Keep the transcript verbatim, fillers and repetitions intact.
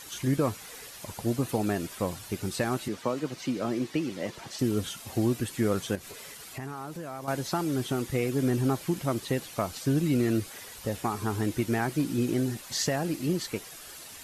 Schlüter og gruppeformand for Det Konservative Folkeparti og en del af partiets hovedbestyrelse. Han har aldrig arbejdet sammen med Søren Pape, men han har fulgt ham tæt fra sidelinjen. Derfra har han bidt mærke i en særlig egenskab.